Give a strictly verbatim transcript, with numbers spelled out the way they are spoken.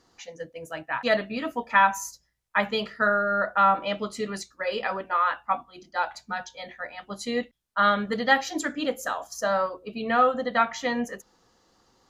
and things like that. She had a beautiful cast. I think her um, amplitude was great. I would not probably deduct much in her amplitude. Um, the deductions repeat itself. So if you know the deductions, it's